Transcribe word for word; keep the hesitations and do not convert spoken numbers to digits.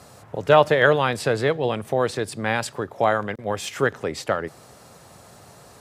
Well, Delta Airlines says it will enforce its mask requirement more strictly starting